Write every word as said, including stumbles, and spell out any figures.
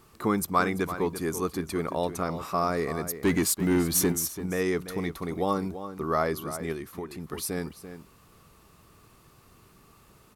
Coin's mining difficulty has lifted to an all-time high in its biggest move since May of twenty twenty-one. The rise was nearly fourteen percent.